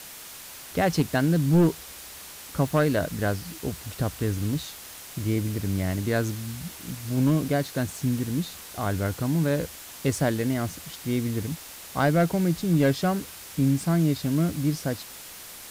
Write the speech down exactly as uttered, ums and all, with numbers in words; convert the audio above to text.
Gerçekten de bu kafayla biraz o kitapta yazılmış diyebilirim yani. Biraz bunu gerçekten sindirmiş Albert Camus ve eserlerine yansıtmış diyebilirim. Albert Camus için yaşam, insan yaşamı bir saç